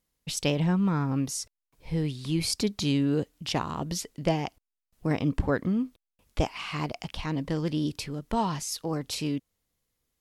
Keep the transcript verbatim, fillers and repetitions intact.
stay-at-home moms who used to do jobs that were important, that had accountability to a boss or to